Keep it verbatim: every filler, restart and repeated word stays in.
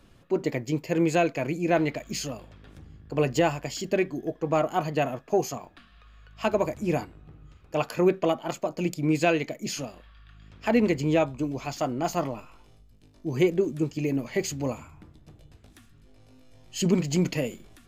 put ka jingther mizal ka ri Iran ka Israel kabala jaha ka sitariku Oktober ar hajar ar posau haga baka Iran kala kharwit palat arspa teliki mizal ka Israel hadin ka jingyab jung Hasan Nasrallah u hedu jung kileno Hezbollah sibun ki jingtei